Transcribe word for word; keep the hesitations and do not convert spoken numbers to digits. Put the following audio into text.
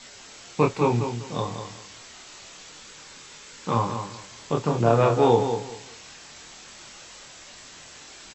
보통 어, 어, 보통 나가고